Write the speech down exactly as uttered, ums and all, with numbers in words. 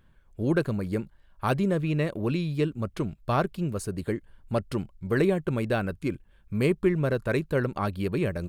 ஊடக மையம், அதிநவீன ஒலியியல் மற்றும் பார்க்கிங் வசதிகள் மற்றும் விளையாட்டு மைதானத்தில் மேப்பிள் மர தரைத்தளம் ஆகியவை அடங்கும்.